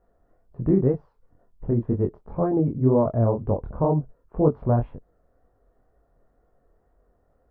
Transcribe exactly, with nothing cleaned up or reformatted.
To do this, please visit tinyurl dot com forward slash